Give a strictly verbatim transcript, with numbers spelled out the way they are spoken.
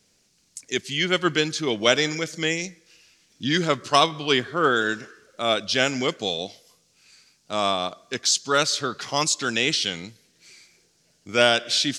If you've ever been to a wedding with me, you have probably heard uh, Jen Whipple uh, express her consternation that she